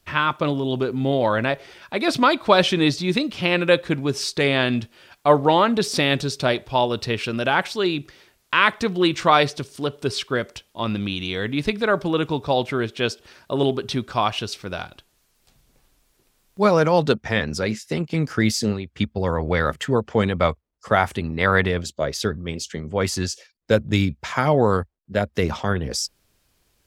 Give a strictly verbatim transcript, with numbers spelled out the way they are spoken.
happen a little bit more. And I, I guess my question is, do you think Canada could withstand a Ron DeSantis-type politician that actually actively tries to flip the script on the media? Or do you think that our political culture is just a little bit too cautious for that? Well, it all depends. I think increasingly people are aware of, to our point about crafting narratives by certain mainstream voices, that the power that they harness